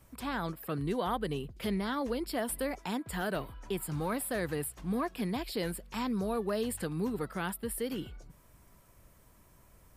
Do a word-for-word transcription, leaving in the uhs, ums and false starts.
town from New Albany, Canal, Winchester, and Tuttle. It's more service, more connections, and more ways to move across the city.